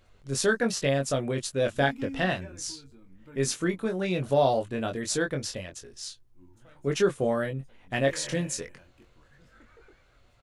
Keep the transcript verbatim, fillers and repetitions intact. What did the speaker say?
The circumstance on which the effect depends is frequently involved in other circumstances, which are foreign and extrinsic.